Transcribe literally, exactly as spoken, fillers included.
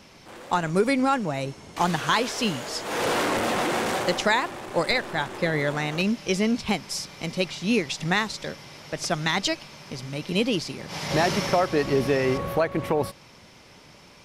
on a moving runway on the high seas. The trap, or aircraft carrier landing, is intense and takes years to master, but some magic is making it easier. Magic Carpet is a flight control